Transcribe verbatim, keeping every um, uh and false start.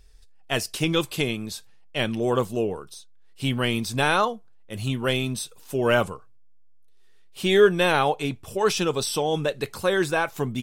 as King of Kings and Lord of Lords. He reigns now, and he reigns forever. Hear now a portion of a psalm that declares that from